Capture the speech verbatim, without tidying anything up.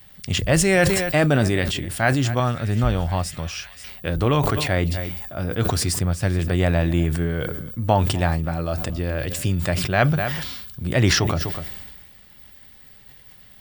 És ezért ebben az érettségi fázisban az egy nagyon hasznos dolog, hogyha egy ökoszisztéma szerzésben jelenlévő banki lányvállalat, egy, egy fintech lab, elég sokat